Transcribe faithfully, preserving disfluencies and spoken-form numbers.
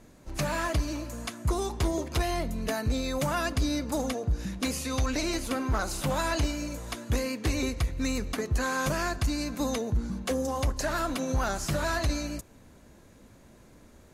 Tari kukupenda ni wajibu, nisiulizwe maswali. Baby nipe taratibu, uo utamu asali.